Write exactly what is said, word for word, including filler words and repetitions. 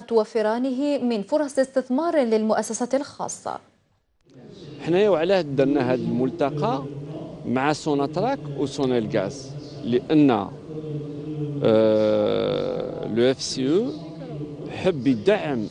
توفرانه من فرص استثمار للمؤسسة الخاصة. حنايا وعلاه درنا هذا الملتقى مع سوناتراك وسونيل غاز، لأن لو اف سي او حب يدعم